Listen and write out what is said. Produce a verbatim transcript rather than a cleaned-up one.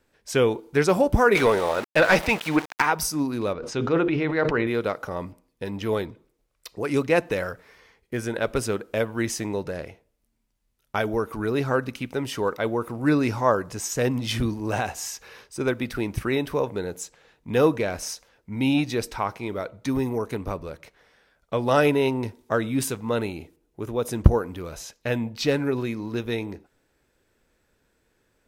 So there's a whole party going on, and I think you would absolutely love it. So go to behavior gap radio dot com and join. What you'll get there is an episode every single day. I work really hard to keep them short. I work really hard to send you less. So they're between three and twelve minutes, no guests, me just talking about doing work in public, aligning our use of money with what's important to us, and generally living